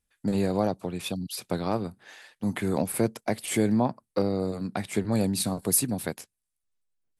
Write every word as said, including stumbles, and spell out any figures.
Mais euh, voilà, pour les firmes, c'est pas grave. Donc, euh, en fait, actuellement, euh, actuellement, il y a Mission Impossible, en fait.